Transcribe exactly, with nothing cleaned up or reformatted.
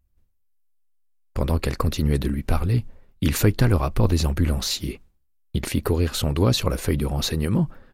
Pendant qu'elle continuait de lui parler, il feuilleta le rapport des ambulanciers. Il fit courir son doigt sur la feuille de renseignement,